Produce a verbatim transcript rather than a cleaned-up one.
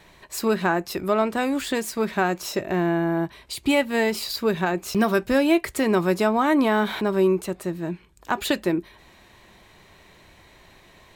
Słychać wolontariuszy, słychać e, śpiewy, słychać nowe projekty, nowe działania, nowe inicjatywy. A przy tym